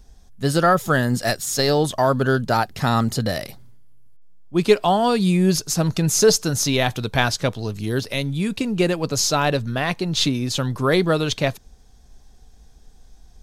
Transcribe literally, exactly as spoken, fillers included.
Visit our friends at sales arbiter dot com today. We could all use some consistency after the past couple of years, and you can get it with a side of mac and cheese from Gray Brothers Cafe.